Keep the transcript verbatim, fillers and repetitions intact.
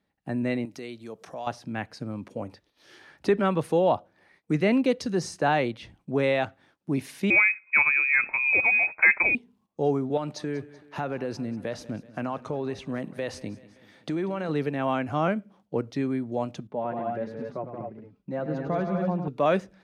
and then indeed your price maximum point. Tip number four, we then get to the stage where we feel or we want to have it as an investment, and I call this rent vesting. Do we want to live in our own home, or do we want to buy an investment property? Now, there's pros and cons of both,